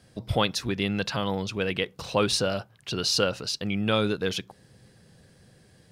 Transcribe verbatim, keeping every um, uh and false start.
points within the tunnels where they get closer to the surface, and you know that there's a